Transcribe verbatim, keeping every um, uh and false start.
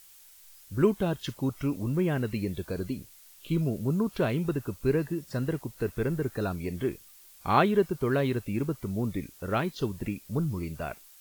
Plutarch கூற்று உண்மையானது என்று கருதி, கிமு முன்னூற்று ஐம்பதுக்குப் பிறகு சந்திரகுப்தர் பிறந்திருக்கலாம் என்று ஆயிரத்து தொள்ளாயிரத்து இருபத்து மூன்றில் ராய்சௌத்ரி முன்மொழிந்தார்.